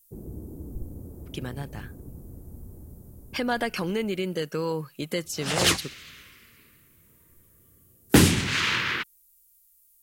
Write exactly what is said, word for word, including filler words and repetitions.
기만 하다. 해마다 겪는 일인데도 이때쯤엔 조...